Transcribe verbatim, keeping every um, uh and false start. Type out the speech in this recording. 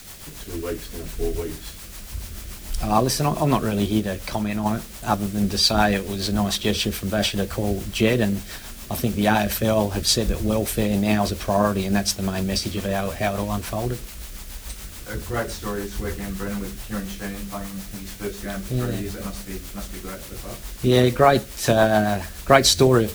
two weeks now, four weeks. Uh, listen, I'm not really here to comment on it, other than to say it was a nice gesture from Bachar to call Jed, and I think the A F L have said that welfare now is a priority, and that's the main message of how, how it all unfolded. A great story this weekend, Brendan, with Kieran Sheehan playing his first game for three yeah. years. That must be must be great for the club. Yeah, great, uh, great story of